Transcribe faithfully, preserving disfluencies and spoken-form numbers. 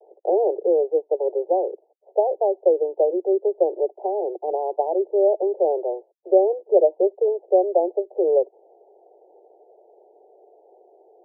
and irresistible desserts. Start by saving thirty-three percent with Prime on our body care and candles. Then get a fifteen stem bunch of tulips.